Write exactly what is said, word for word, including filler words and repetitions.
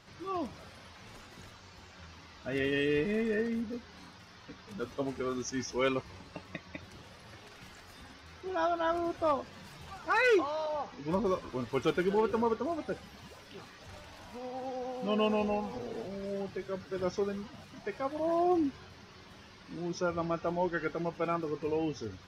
No. Ay, ay, ay, ay, ay. No estamos quedando sin suelo. Cuidado, Naruto. ¡Ay! Oh. Bueno, por suerte que muévete, muévete, muévete. No, no, no, no. no. Te pedazo de... Te cabrón. Usa la matamoca que estamos esperando que tú lo uses.